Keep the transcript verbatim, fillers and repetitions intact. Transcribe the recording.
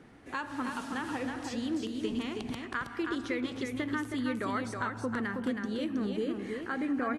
अब हम अपना हर ड्रीम लिखते हैं। आपके टीचर ने इस तरह से ये डॉट्स आपको बना के दिए होंगे। अब इन डॉट